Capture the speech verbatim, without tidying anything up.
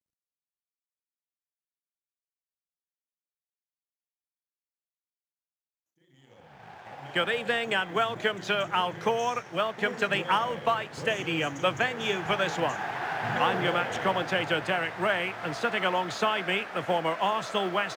Good evening and welcome to Al Khor. Welcome to the Al Bayt Stadium, the venue for this one. I'm your match commentator Derek Ray, and sitting alongside me, the former Arsenal West